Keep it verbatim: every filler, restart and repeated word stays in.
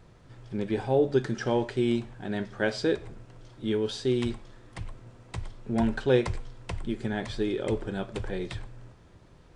And if you hold the control key and then press it, you will see one click you can actually open up the page.